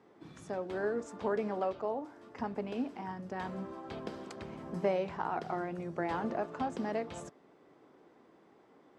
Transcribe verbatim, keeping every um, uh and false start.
So we're supporting a local company, and um, they are a new brand of cosmetics.